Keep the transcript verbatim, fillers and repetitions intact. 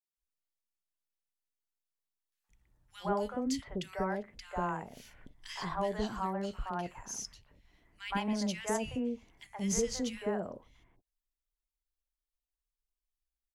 Welcome to Dark Dive, a Hellbent Holler podcast. My name is Jesse, and this is Joe.